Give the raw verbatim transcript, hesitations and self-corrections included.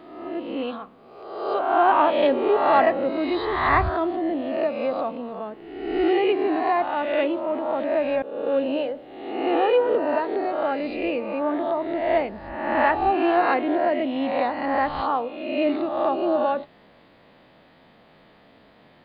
Every product reposition as comes from the need that we are talking about. Similarly, if you look at our twenty-four to forty-five year old males, they really want to go back to their college days. They want to talk to friends. So that's how we have identified the need gap, and that's how we are talking about